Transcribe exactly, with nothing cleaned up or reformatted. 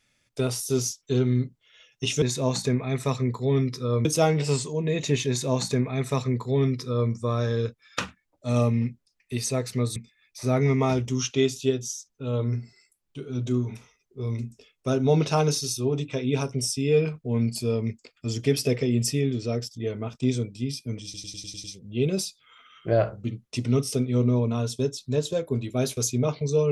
dass das, ähm, ich würde es aus dem einfachen Grund, ähm, ich würde sagen, dass es unethisch ist aus dem einfachen Grund, ähm, weil, ähm, ich sag's mal so, sagen wir mal, du stehst jetzt, ähm, du, du ähm, weil momentan ist es so, die K I hat ein Ziel und ähm, also du gibst der K I ein Ziel, du sagst, ja, mach dies und dies und dies und jenes. Ja. Die benutzt dann ihr neuronales Netzwerk und die weiß, was sie machen soll.